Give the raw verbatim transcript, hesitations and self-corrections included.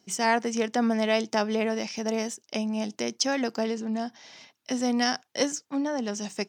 de cierta manera el tablero de ajedrez en el techo, lo cual es una escena, es uno de los efectos